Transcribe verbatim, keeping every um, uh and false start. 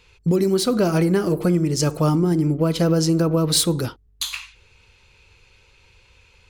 Buli musoga alina okwenyumiriza kw'amaanyi mu bwakyabazinga bwa Busoga.